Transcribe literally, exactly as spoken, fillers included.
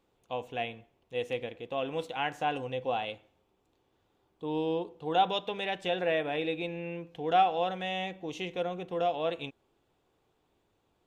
Offline ऐसे करके, तो ऑलमोस्ट आठ साल होने को आए। तो थोड़ा बहुत तो मेरा चल रहा है भाई, लेकिन थोड़ा और मैं कोशिश कर रहा हूँ कि थोड़ा और